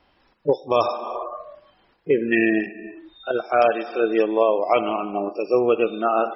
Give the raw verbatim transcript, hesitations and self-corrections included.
عقبة ابن الحارث رضي الله عنه أنه تزوج ابنة